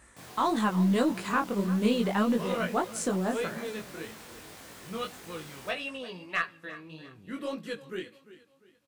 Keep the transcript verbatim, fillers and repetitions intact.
I'll have no capital made out of it whatsoever. Wait a minute, Brick. Not for you. What do you mean, not for me? You don't get Brick.